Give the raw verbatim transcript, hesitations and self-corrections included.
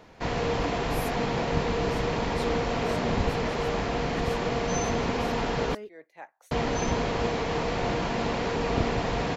Your text.